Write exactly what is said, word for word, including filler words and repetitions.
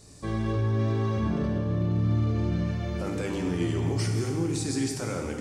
Антонина и ее муж вернулись из ресторана,